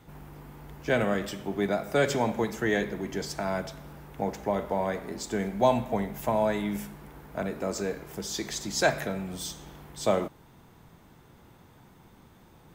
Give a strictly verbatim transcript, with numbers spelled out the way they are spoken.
generated will be that thirty-one point three eight that we just had multiplied by, it's doing one point five, and it does it for sixty seconds. So